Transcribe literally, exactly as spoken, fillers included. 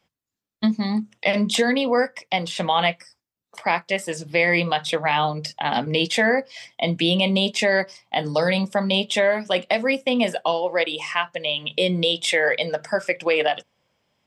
Mm-hmm. And journey work and shamanic practice is very much around um, nature and being in nature and learning from nature. Like everything is already happening in nature in the perfect way that